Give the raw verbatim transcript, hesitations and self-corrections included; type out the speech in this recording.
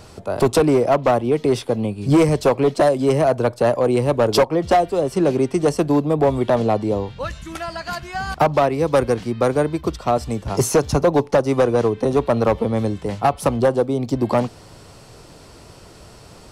तो चलिए अब बारी है टेस्ट करने की। ये है चॉकलेट चाय, ये है अदरक चाय और ये है बर्गर। चॉकलेट चाय तो ऐसी लग रही थी जैसे दूध में बॉर्नविटा मिला दिया हो। चूना लगा दिया। अब बारी है बर्गर की। बर्गर भी कुछ खास नहीं था, इससे अच्छा तो गुप्ता जी बर्गर होते हैं जो पंद्रह रुपए में मिलते हैं। आप समझा जब इनकी दुकान